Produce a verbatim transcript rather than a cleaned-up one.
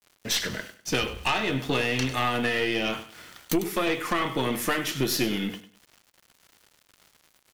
instrument. So I am playing on a uh, Buffet Crampon French bassoon.